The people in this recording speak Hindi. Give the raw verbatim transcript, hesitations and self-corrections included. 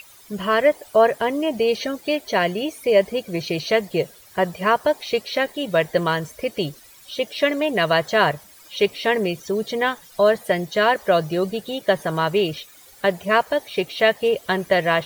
भारत और अन्य देशों के चालीस से अधिक विशेषज्ञ अध्यापक शिक्षा की वर्तमान स्थिति, शिक्षण में नवाचार, शिक्षण में सूचना और संचार प्रौद्योगिकी का समावेश, अध्यापक शिक्षा के अंतर्राष्ट्रीय